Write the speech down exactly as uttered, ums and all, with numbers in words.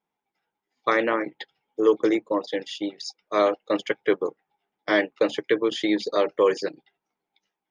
Finite, locally constant sheaves are constructible, and constructible sheaves are torsion.